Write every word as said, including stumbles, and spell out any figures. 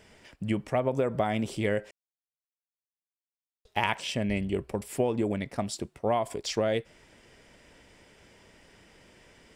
You probably are buying here action in your portfolio when it comes to profits, right?